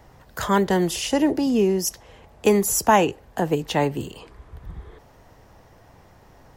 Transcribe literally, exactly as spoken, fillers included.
Condoms shouldn't be used in spite of H I V.